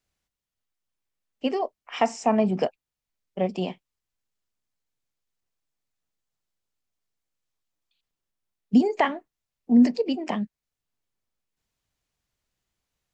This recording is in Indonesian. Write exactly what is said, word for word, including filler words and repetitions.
Itu khas sana juga berarti ya. Bintang, bentuknya bintang.